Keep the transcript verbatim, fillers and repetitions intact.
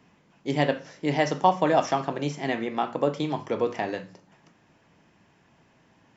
It had a it has a portfolio of strong companies and a remarkable team of global talent